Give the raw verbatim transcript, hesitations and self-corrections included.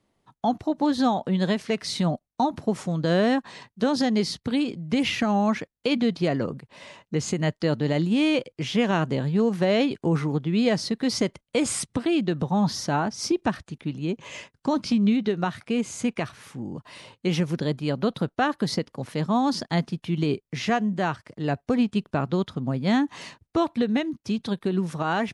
en proposant une réflexion en profondeur dans un esprit d'échange et de dialogue. Le sénateur de l'Allier, Gérard Deriot, veille aujourd'hui à ce que cet esprit de Bransat, si particulier, continue de marquer ses carrefours. Et je voudrais dire d'autre part que cette conférence, intitulée « Jeanne d'Arc, la politique par d'autres moyens », porte le même titre que l'ouvrage